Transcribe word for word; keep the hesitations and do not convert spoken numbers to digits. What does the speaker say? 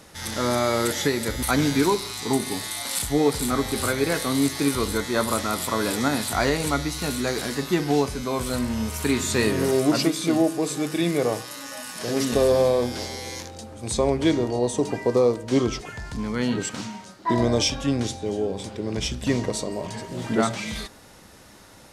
э, шейвер. Они берут руку, волосы на руке проверяют, он не стрижет, говорит, я обратно отправляю, знаешь. А я им объясняю, для какие волосы должен стричь шейвер. Ну, лучше Объясни. всего после триммера, потому конечно. что на самом деле волосок попадает в дырочку. Ну, конечно. Именно щетинистые волосы, именно щетинка сама. Да.